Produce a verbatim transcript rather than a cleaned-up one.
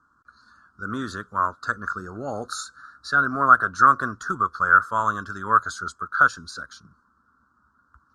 The music, while technically a waltz, sounded more like a drunken tuba player falling into the orchestra's percussion section.